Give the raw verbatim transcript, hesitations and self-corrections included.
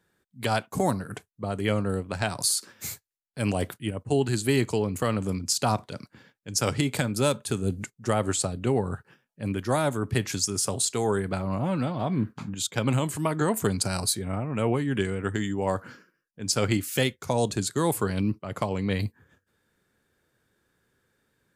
got cornered by the owner of the house and like, you know, pulled his vehicle in front of him and stopped him. And so he comes up to the driver's side door and the driver pitches this whole story about, oh no, I'm just coming home from my girlfriend's house. You know, I don't know what you're doing or who you are. And so he fake called his girlfriend by calling me.